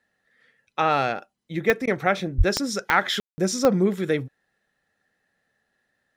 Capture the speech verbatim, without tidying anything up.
uh, you get the impression this is actually this is a movie they